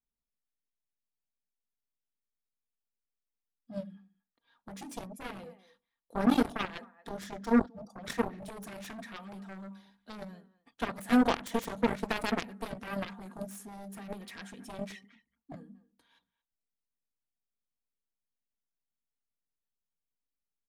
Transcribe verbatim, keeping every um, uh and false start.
嗯，我之前在国内的话都是周五跟同事，我们就在商场里头，嗯，找个餐馆吃吃，或者是大家买个便当拿回公司，在那个茶水间吃。嗯